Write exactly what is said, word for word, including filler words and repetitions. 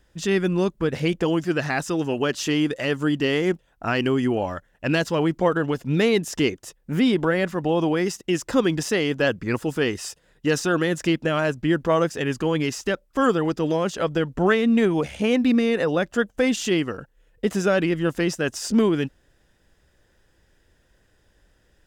shaven look, but hate going through the hassle of a wet shave every day? I know you are. And that's why we partnered with Manscaped. The brand for below the waist is coming to save that beautiful face. Yes, sir, Manscaped now has beard products and is going a step further with the launch of their brand new Handyman Electric Face Shaver. It's designed to give your face that smooth and